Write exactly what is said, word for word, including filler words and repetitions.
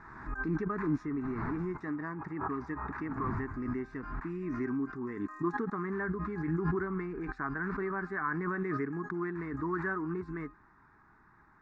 इनके बाद इनसे मिलिए। ये है चंद्रयान थ्री प्रोजेक्ट के प्रोजेक्ट निदेशक पी वीरमुथुवेल। दोस्तों, तमिलनाडु की विल्लुपुरम में एक साधारण परिवार से आने वाले वीरमुथुवेल ने दो हज़ार उन्नीस में